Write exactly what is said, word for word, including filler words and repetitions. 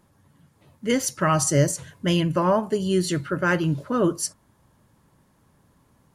This process may involve the user providing quotes